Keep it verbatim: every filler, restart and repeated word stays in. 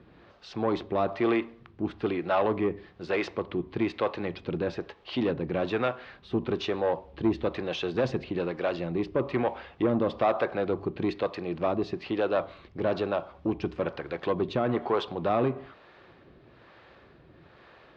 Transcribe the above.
smo isplatili, pustili naloge za isplatu tristo četrdeset hiljada građana, sutra ćemo tristo šezdeset hiljada građana da isplatimo i onda ostatak negde oko tristo dvadeset hiljada građana u četvrtak. Dakle, obećanje koje smo dali